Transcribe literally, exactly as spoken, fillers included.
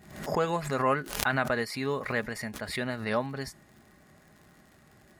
juegos de rol han aparecido representaciones de hombres